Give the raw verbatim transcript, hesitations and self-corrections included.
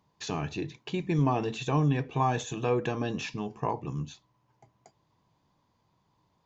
excited, keep in mind that it only applies to low-dimensional problems.